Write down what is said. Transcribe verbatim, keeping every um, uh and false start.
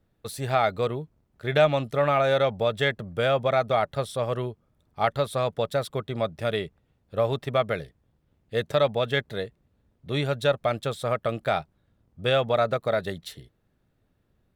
ମସିହା ଆଗରୁ କ୍ରୀଡ଼ା ମନ୍ତ୍ରଣାଳୟର ବଜେଟ୍ ବ୍ୟୟବରାଦ ଆଠଶହରୁ ଆଠଶହପଚାଶ କୋଟି ମଧ୍ୟରେ ରହୁଥିବାବେଳେ ଏଥର ବଜେଟ୍‌ରେ ଦୁଇହଜାର ପାଞ୍ଚଶହ ଟଙ୍କା ବ୍ୟୟବରାଦ କରାଯାଇଛି ।